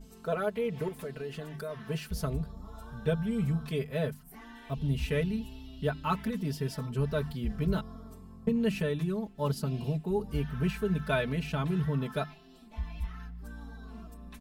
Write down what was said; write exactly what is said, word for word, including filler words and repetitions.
karate do federation का विश्व संघ डब्ल्यू यू के एफ अपनी शैली या आकृति से समझौता किए बिना भिन्न शैलियों और संघों को एक विश्व निकाय में शामिल होने का